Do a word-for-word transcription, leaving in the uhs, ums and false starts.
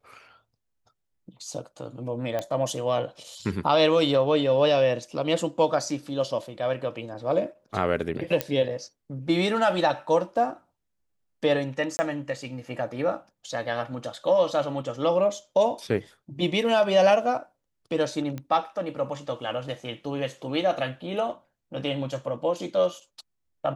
Exacto. Pues mira, estamos igual. Ujú. A ver, voy yo, voy yo, voy a ver. La mía es un poco así filosófica, a ver qué opinas, ¿vale? A ver, ¿Qué dime. prefieres? ¿Vivir una vida corta, pero intensamente significativa? O sea, que hagas muchas cosas o muchos logros. ¿O Sí. vivir una vida larga, pero sin impacto ni propósito claro? Es decir, tú vives tu vida tranquilo, no tienes muchos propósitos,